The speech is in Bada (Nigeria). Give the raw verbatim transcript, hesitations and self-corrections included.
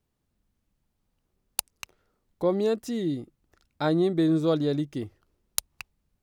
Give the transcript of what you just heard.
Komiyati anyi benzolia like.